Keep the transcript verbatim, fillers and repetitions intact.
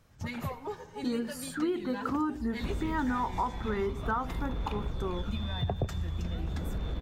Il suite école de piano operates d'Alfred Cortot.